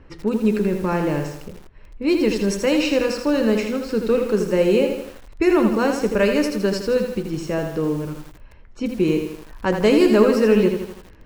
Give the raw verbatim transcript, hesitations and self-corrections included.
спутниками по Аляске. Видишь, настоящие расходы начнутся только с ДАЭ. В первом классе проезд туда стоит пятьдесят долларов. Теперь от ДАЭ до озера Лет...